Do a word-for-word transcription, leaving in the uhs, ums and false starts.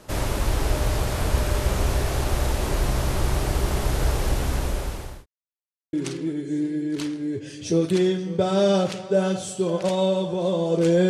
شدیم بعد دست و آواره